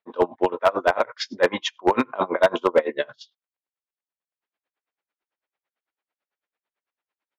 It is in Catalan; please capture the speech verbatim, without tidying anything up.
d'un portal d'arcs de mig punt amb grans dovelles.